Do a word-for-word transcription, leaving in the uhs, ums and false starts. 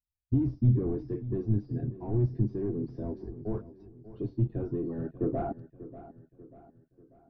These egoistic businessmen always consider themselves important just because they wear a cravat.